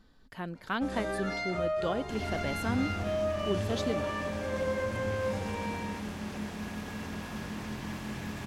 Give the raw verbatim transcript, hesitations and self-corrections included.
kann Krankheitssymptome deutlich verbessern und verschlimmern.